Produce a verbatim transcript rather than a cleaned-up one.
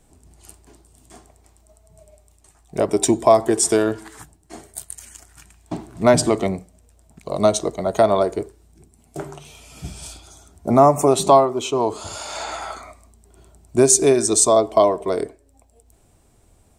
You have the two pockets there. Nice looking. Uh, nice looking. I kind of like it. And now for the star of the show. This is the S O G Power Play.